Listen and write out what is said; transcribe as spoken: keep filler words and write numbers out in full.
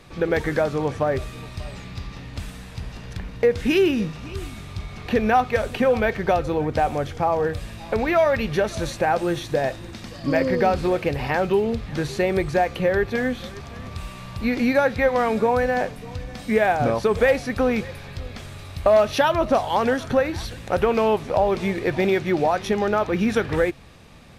the Mechagodzilla fight. If he can knock out, kill Mechagodzilla with that much power, and we already just established that Mechagodzilla can handle the same exact characters. You, you guys get where I'm going at? Yeah, no. So basically, uh, shout out to Honor's Place. I don't know if all of you, if any of you watch him or not, but he's a great